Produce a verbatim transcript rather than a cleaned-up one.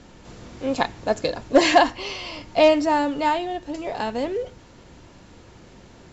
Okay, that's good enough. And um, now you're going to put in your oven.